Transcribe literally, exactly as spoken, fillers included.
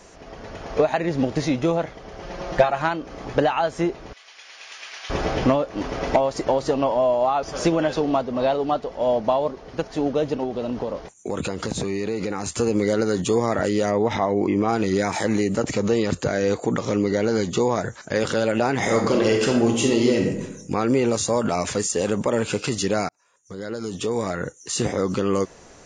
oo xariis Muqdisho iyo Jowhar gaar ahaan balaacadaasi no oo oo si wanaagsan u maado magaalada umaad oo baawar dadkii uga jirna uga gadan goro warkan ka soo yeeray ganacsatada magaalada Jowhar ayaa waxa uu imaanayaa xilli dadka danyarta ah ee ku dhaqan magaalada Jowhar ay qeyladaan xoogan ay ka muujinayeen maalmihii la soo dhaafay sicir bararka ka jira magaalada Jowhar si xoogan loo